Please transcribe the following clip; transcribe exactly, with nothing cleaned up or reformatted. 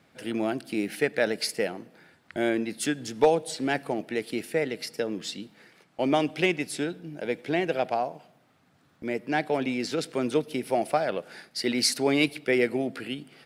patrimoine qui est fait par l'externe, une étude du bâtiment complet qui est fait à l'externe aussi. On demande plein d'études avec plein de rapports. Maintenant qu'on les a, ce n'est pas nous autres qui les font faire, là. C'est les citoyens qui payent à gros prix